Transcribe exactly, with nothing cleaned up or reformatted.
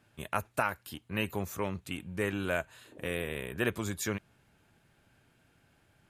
attacchi nei confronti del, eh, delle posizioni